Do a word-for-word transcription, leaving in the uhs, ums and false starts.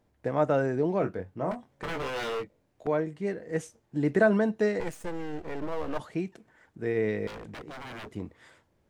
te mata de, de un golpe, ¿no? Creo que cualquier, es literalmente es el, el modo no hit de, de Evil Within.